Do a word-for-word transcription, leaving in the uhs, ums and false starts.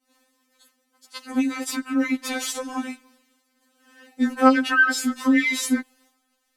I mean, that's a great testimony. You've got to trust the priest.